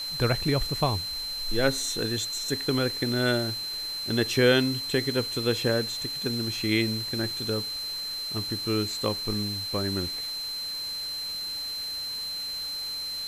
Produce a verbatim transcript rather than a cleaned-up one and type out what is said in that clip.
directly off the farm? Yes, I just stick the milk in a in a churn, take it up to the shed, stick it in the machine, connect it up, and people stop and buy milk.